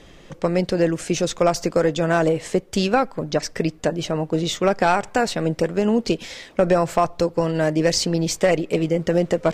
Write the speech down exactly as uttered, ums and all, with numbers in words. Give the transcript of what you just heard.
L'accorpamento dell'ufficio scolastico regionale effettiva, già scritta diciamo così sulla carta, siamo intervenuti, lo abbiamo fatto con diversi ministeri, evidentemente